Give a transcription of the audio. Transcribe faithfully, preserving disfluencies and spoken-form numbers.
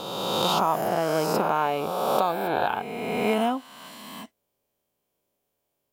shop that I like to buy stuff for that, you know?